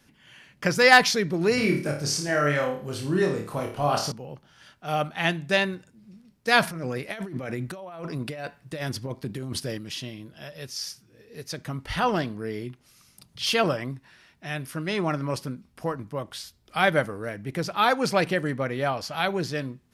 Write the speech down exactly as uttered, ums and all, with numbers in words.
because they actually believed that the scenario was really quite possible. Um, and then definitely everybody go out and get Dan's book, The Doomsday Machine. It's, it's a compelling read, chilling, and for me, one of the most important books I've ever read, because I was like everybody else. I was in